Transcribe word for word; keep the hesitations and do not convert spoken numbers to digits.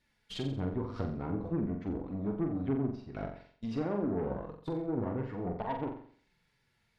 身材就很难控制住，你的肚子就会起来。以前我做运动员的时候，我八会